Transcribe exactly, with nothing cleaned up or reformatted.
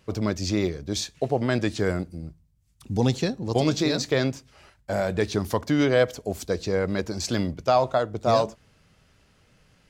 automatiseren. Dus op het moment dat je een bonnetje, wat bonnetje ja? inscant, uh, dat je een factuur hebt of dat je met een slimme betaalkaart betaalt. Ja.